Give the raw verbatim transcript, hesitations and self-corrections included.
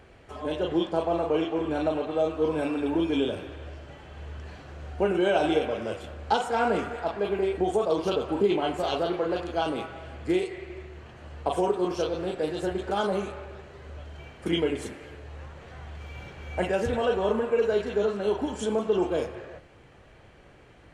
यांच्या भूलथापांना बळी पडून यांना मतदान करून यांना निवडून दिलेलं आहे. पण वेळ आली आहे बदलाची. आज का नाही आपल्याकडे मोफत औषधं कुठेही माणसं आजारी पडला की का नाही, जे अफोर्ड करू शकत नाही त्यांच्यासाठी का नाही फ्री मेडिसिन. आणि त्यासाठी मला गव्हर्नमेंटकडे जायची गरज नाही. खूप श्रीमंत लोक आहेत